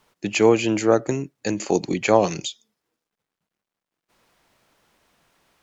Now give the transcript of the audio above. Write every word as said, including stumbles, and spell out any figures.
The Georgian Dragon and Fordwich Arms.